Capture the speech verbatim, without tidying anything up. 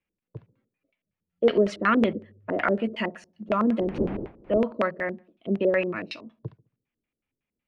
It was founded by architects John Denton, Bill Corker, and Barry Marshall.